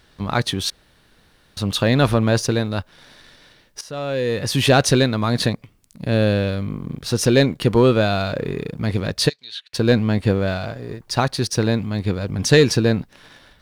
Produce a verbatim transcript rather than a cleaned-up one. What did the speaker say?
aktiv som træner for en masse talenter, så øh, jeg synes jeg, at talent er mange ting. Øh, så talent kan både være, øh, man kan være et teknisk talent, man kan være et taktisk talent, man kan være et mentalt talent.